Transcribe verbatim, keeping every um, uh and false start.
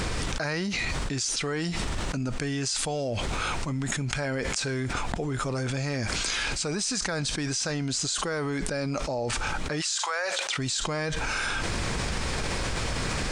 A is three and the B is four when we compare it to what we've got over here. So this is going to be the same as the square root then of A squared, three squared,